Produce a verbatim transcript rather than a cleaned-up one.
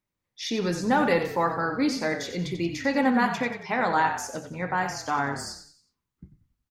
She was noted for her research into the trigonometric parallax of nearby stars.